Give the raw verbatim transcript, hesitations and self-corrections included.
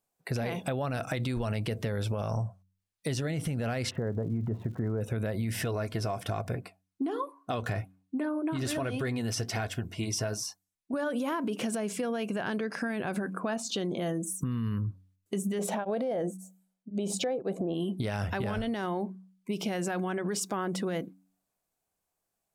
because okay. I, I want to, I do want to get there as well. Is there anything that I shared that you disagree with or that you feel like is off topic? No. Okay. No, not You just really. want to bring in this attachment piece as... Well, yeah, because I feel like the undercurrent of her question is, mm. is this how it is? Be straight with me. Yeah. I yeah. want to know because I want to respond to it